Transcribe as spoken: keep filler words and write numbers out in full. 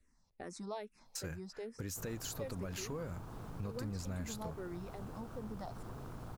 Предстоит что-то большое, но ты не знаешь что.